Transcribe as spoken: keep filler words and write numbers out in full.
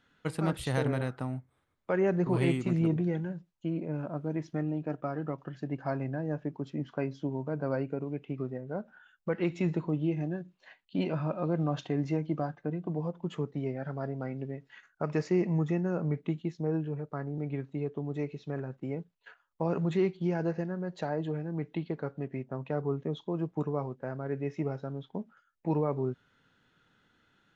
ऊपर से मैं अब अच्छा। शहर में रहता हूँ। पर यार देखो, एक वही चीज ये मतलब। भी है ना कि अ, अगर स्मेल नहीं कर पा रहे, डॉक्टर से दिखा लेना, या फिर कुछ उसका इशू होगा, दवाई करोगे ठीक हो जाएगा। बट एक चीज देखो ये है ना कि अ, अगर नॉस्टैल्जिया की बात करें तो बहुत कुछ होती है यार हमारे माइंड में। अब जैसे मुझे ना मिट्टी की स्मेल जो है पानी में गिरती है तो मुझे एक स्मेल आती है। और मुझे एक ये आदत है ना, मैं चाय जो है ना मिट्टी के कप में पीता हूँ। क्या बोलते हैं उसको, जो पूर्वा होता है हमारे देसी भाषा में उसको पूर्वा बोलते